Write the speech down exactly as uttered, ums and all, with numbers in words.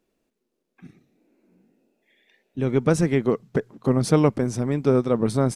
Lo que pasa es que co- pe- conocer los pensamientos de otra persona